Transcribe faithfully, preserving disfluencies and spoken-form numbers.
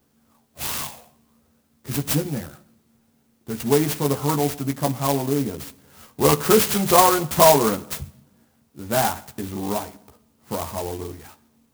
Wow. Because it's in there. There's ways for the hurdles to become hallelujahs. Well, Christians are intolerant. That is ripe for a hallelujah.